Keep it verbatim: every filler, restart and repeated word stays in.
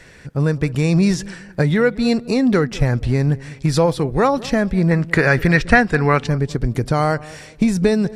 Olympic game. He's a European indoor champion. He's also world champion, and I finished tenth in World Championship in Qatar. He's been